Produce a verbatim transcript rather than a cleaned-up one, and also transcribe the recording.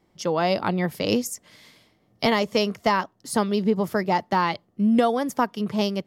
joy on your face. And I think that so many people forget that no one's fucking paying